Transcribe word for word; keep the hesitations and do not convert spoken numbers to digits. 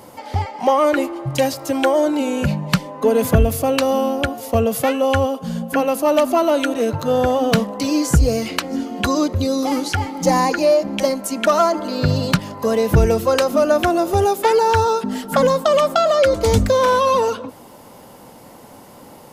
Money, testimony. Go to follow, follow, follow, follow, follow, follow, follow you they go. This year, good news, giant plenty balling. Go to follow, follow, follow, follow, follow, follow, follow, follow, follow you they go.